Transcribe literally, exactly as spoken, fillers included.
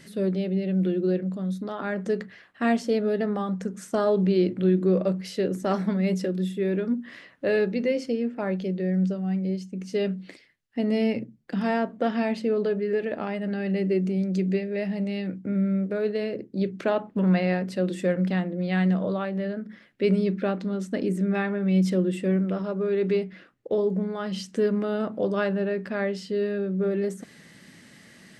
söyleyebilirim duygularım konusunda. Artık her şeye böyle mantıksal bir duygu akışı sağlamaya çalışıyorum. Ee, bir de şeyi fark ediyorum zaman geçtikçe. Hani hayatta her şey olabilir, aynen öyle dediğin gibi ve hani m, böyle yıpratmamaya çalışıyorum kendimi. Yani olayların beni yıpratmasına izin vermemeye çalışıyorum. Daha böyle bir olgunlaştığımı, olaylara karşı böyle